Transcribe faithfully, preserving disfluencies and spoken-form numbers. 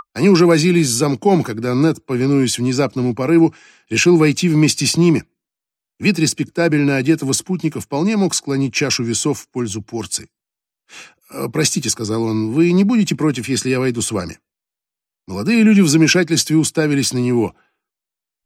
Они уже возились с замком, когда Нед, повинуясь внезапному порыву, решил войти вместе с ними. Вид респектабельно одетого спутника вполне мог склонить чашу весов в пользу порции. «Простите», — сказал он, — «вы не будете против, если я войду с вами?» Молодые люди в замешательстве уставились на него.